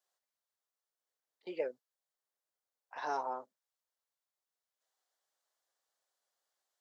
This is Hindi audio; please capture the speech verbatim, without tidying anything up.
ठीक है। हाँ, हाँ।